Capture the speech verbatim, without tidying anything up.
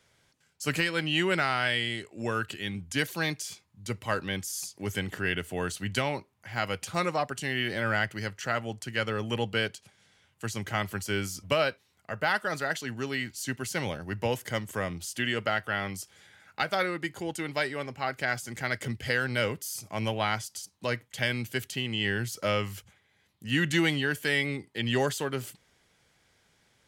So, Caitlin, you and I work in different departments within Creative Force. We don't have a ton of opportunity to interact. We have traveled together a little bit for some conferences, but our backgrounds are actually really super similar. We both come from studio backgrounds. I thought it would be cool to invite you on the podcast and kind of compare notes on the last like ten, fifteen years of you doing your thing in your sort of